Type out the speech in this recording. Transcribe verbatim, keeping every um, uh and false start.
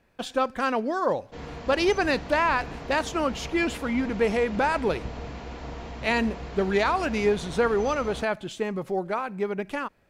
messed up kind of world. But even at that, that's no excuse for you to behave badly. And the reality is, is every one of us have to stand before God, give an account.